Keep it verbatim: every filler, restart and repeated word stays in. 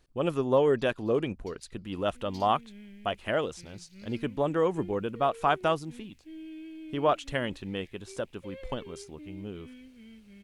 One of the lower deck loading ports could be left unlocked by carelessness, and he could blunder overboard at about five thousand feet. He watched Harrington make a deceptively pointless-looking move.